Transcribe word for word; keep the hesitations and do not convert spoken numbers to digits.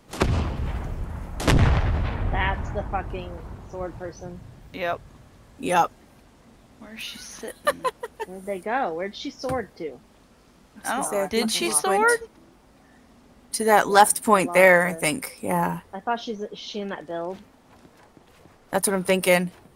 That's the fucking sword person. Yep. Yep. Where's she sitting? Where'd they go? Where'd she sword to? Oh, did she sword? To that left point there, I think. Yeah. I thought she's is she in that build. That's what I'm thinking.